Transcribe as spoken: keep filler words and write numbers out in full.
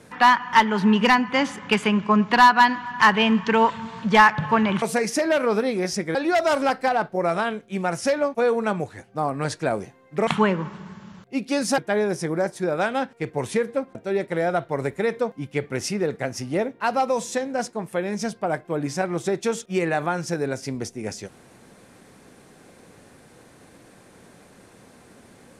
A los migrantes que se encontraban adentro ya con el... Rosa Isela Rodríguez, que salió a dar la cara por Adán y Marcelo, fue una mujer. No, no es Claudia. Ro Fuego. Y quien secretaria de Seguridad Ciudadana, que por cierto, la creada por decreto y que preside el canciller, ha dado sendas conferencias para actualizar los hechos y el avance de las investigaciones.